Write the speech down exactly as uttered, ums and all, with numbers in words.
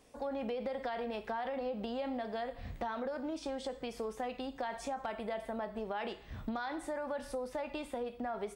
લોકોની બેદરકારીને કારણે ડીએમ નગર ધામડોદની શિવશક્તિ સોસાયટી, કાછિયા પાટીદાર સમાજની વાડી, માનસરોવર સોસાયટી સહિતના